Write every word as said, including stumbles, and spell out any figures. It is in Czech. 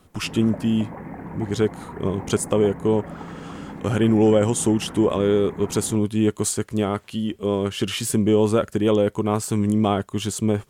puštění té, bych řekl, představy jako hry nulového součtu, ale přesunutí jako se k nějaký širší symbioze, a který ale jako nás vnímá, jako že jsme